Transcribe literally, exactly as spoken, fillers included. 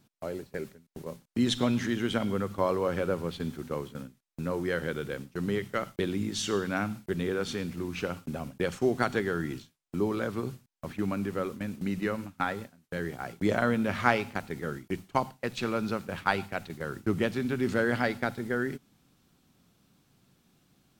Oil is helping move up. These countries which I'm going to call were ahead of us in two thousand. Now we are ahead of them. Jamaica, Belize, Suriname, Grenada, Saint Lucia, and Dominica. There are four categories. Low level of human development, medium, high, and very high. We are in the high category, the top echelons of the high category. To get into the very high category,